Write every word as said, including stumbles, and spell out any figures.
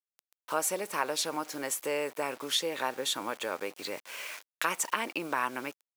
حاصل تلاش ما تونسته در گوشه قلب شما جا بگیره. قطعاً این برنامه